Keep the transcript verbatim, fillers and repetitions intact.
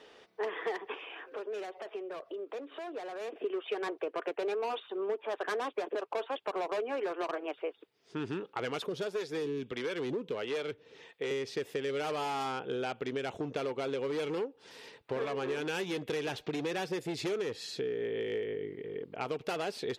Pues mira, está siendo intenso y a la vez ilusionante, porque tenemos muchas ganas de hacer cosas por Logroño y los logroñeses. Uh-huh. Además, cosas desde el primer minuto. Ayer eh, se celebraba la primera Junta Local de Gobierno por uh-huh. la mañana, y entre las primeras decisiones eh, adoptadas